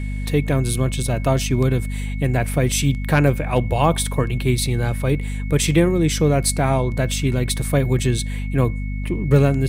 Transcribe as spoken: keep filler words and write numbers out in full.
takedowns as much as I thought she would have in that fight. She kind of outboxed Courtney Casey in that fight, but she didn't really show that style that she likes to fight, which is, you know, relentless